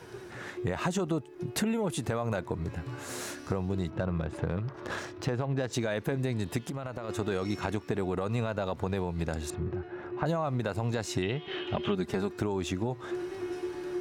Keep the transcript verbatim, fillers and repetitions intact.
예, 하셔도 틀림없이 대박 날 겁니다. 그런 분이 있다는 말씀. 재성자 씨가 에프엠 댕진 듣기만 하다가 저도 여기 가족 되려고 러닝하다가 보내봅니다 하셨습니다. 환영합니다, 성자 씨. 앞으로도 계속 들어오시고